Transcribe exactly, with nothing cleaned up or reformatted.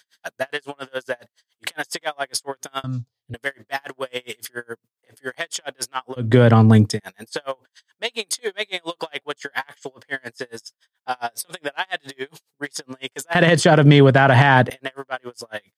Uh, that is one of those that you kind of stick out like a sore thumb in a very bad way if your if your headshot does not look good on LinkedIn. And so making two, making it look like what your actual appearance is, uh, something that I had to do recently because I had a headshot of me without a hat, and everybody was like,